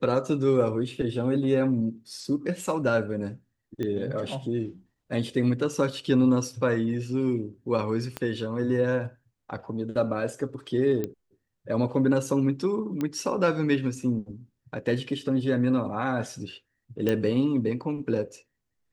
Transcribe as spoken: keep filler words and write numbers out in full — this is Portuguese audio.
prato do arroz e feijão, ele é mu- super saudável, né? E eu Muito acho bom. que a gente tem muita sorte que no nosso país o, o arroz e o feijão, ele é a comida básica, porque é uma combinação muito, muito saudável mesmo, assim, até de questão de aminoácidos, ele é bem, bem completo.